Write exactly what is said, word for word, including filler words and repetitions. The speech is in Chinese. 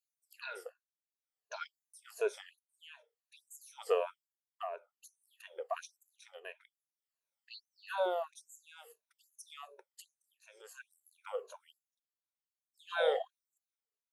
这是负责啊这个把这个那个，那其实是很重要，因为